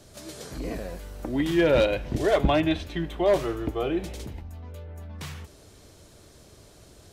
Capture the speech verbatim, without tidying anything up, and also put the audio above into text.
Yeah. We, uh, we're at minus two twelve, everybody.